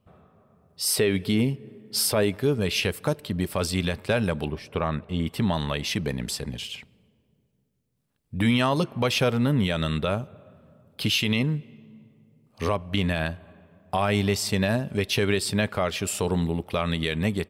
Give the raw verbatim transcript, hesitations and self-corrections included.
Sevgi, saygı ve şefkat gibi faziletlerle buluşturan eğitim anlayışı benimsenir. Dünyalık başarının yanında, kişinin Rabbine, ailesine ve çevresine karşı sorumluluklarını yerine getirmesi,